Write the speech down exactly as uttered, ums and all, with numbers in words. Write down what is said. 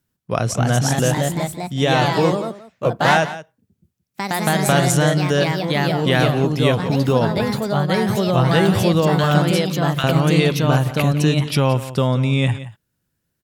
و از نسل یعقوب و بعد فرزند یعقوب یهودا بود. وعده خداوند برای برکت جاودانی